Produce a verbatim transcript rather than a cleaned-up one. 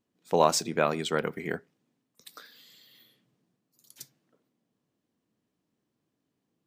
velocity values right over here.